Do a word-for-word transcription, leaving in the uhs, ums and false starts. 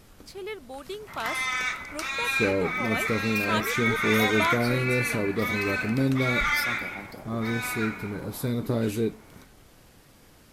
So that's definitely an option for whoever's buying this. I would definitely recommend that. Obviously, to sanitize it.